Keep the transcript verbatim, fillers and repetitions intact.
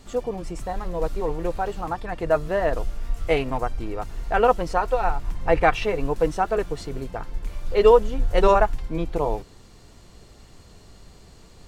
con un sistema innovativo, lo volevo fare su una macchina che davvero è innovativa. E allora ho pensato a, al car sharing, ho pensato alle possibilità. Ed oggi, ed ora, mi trovo